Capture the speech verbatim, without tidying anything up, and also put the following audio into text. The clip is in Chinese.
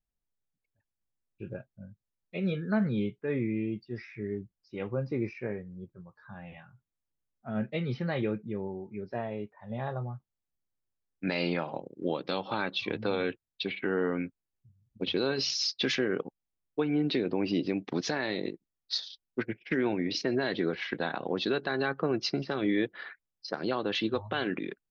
是的，嗯。哎，你那你对于就是结婚这个事儿你怎么看呀？嗯，哎，你现在有有有在谈恋爱了吗？没有，我的话觉哦，得就是，我觉得就是婚姻这个东西已经不再就是适用于现在这个时代了。我觉得大家更倾向于想要的是一个哦，伴侣，